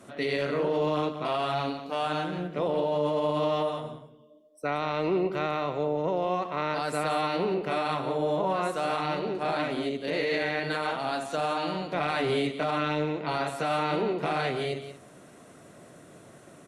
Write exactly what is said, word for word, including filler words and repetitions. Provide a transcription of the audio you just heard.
ติรูปังขันโตสังฆโหอาสังฆโหสังฆหิเตนะอสังฆหิตังอสังฆหิ